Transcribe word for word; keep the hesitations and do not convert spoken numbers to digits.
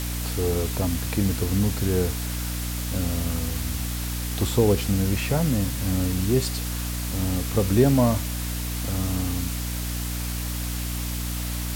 там какими-то внутри тусовочными вещами есть проблема